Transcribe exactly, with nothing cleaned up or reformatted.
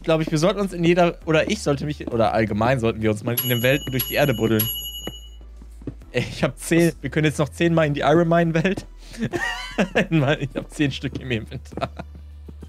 glaube ich, wir sollten uns in jeder, oder ich sollte mich, oder allgemein sollten wir uns mal in den Welten durch die Erde buddeln. Ey, ich habe zehn, wir können jetzt noch zehnmal in die Iron Mine Welt. Ich habe zehn Stück im Inventar.